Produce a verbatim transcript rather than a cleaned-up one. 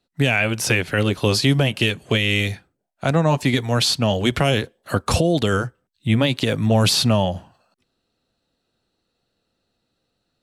Yeah, I would say fairly close. You might get way, I don't know if you get more snow. We probably are colder. You might get more snow.